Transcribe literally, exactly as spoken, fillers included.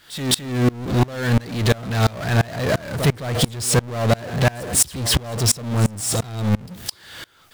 to, to learn that you don't know. And I, I think, like you just said, well, that, that speaks well to someone's um,